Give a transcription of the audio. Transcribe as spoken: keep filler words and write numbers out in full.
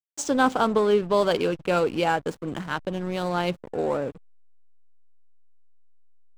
just enough unbelievable that you would go, yeah, this wouldn't happen in real life, or